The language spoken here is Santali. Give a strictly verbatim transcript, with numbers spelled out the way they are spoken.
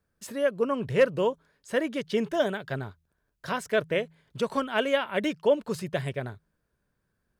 ᱜᱮᱥ ᱨᱮᱭᱟᱜ ᱜᱚᱱᱚᱝ ᱰᱷᱮᱨ ᱫᱚ ᱥᱟᱹᱨᱤᱜᱮ ᱪᱤᱱᱛᱟᱹ ᱟᱱᱟᱜ ᱠᱟᱱᱟ, ᱠᱷᱟᱥ ᱠᱟᱨᱛᱮ ᱡᱚᱠᱷᱚᱱ ᱟᱞᱮᱭᱟᱜ ᱟᱹᱰᱤ ᱠᱚᱢ ᱠᱩᱥᱤ ᱛᱟᱦᱮᱸ ᱠᱟᱱᱟ ᱾